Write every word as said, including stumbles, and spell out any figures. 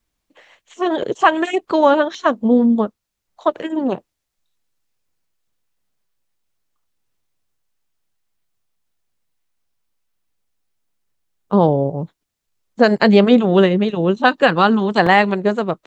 ทั้งทั้งน่ากลัวทั้งหักมุมอ่ะโคตรอึ้งอ่ะอ๋อฉันอันเนี้ยไม่รู้เลยไม่รู้ถ้าเกิดว่ารู้แต่แรกมันก็จะแบบ